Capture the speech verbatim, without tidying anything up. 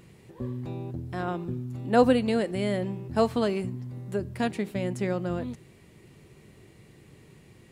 Um, nobody knew it then. Hopefully the country fans here will know it.